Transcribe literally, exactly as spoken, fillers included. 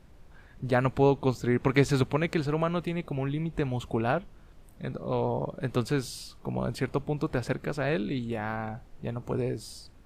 ya no puedo construir, porque se supone que el ser humano tiene como un límite muscular, en, o, entonces como en cierto punto te acercas a él y ya, ya no puedes